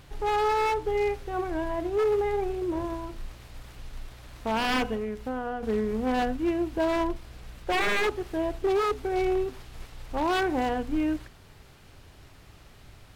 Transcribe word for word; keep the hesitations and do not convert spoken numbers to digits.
Father, come riding many miles. Father, Father, have you gone, gone to set me free, or have you